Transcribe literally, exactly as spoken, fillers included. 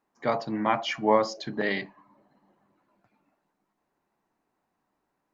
It's gotten much worse today.